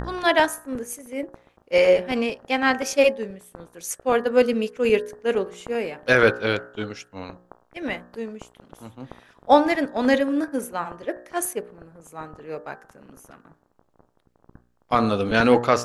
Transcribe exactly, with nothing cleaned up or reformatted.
Bunlar aslında sizin e, hani genelde şey duymuşsunuzdur. Sporda böyle mikro yırtıklar oluşuyor ya. Evet, evet, duymuştum onu. Değil mi? Duymuştunuz. Hı hı. Onların onarımını hızlandırıp kas yapımını hızlandırıyor baktığımız zaman. Anladım. Yani o kas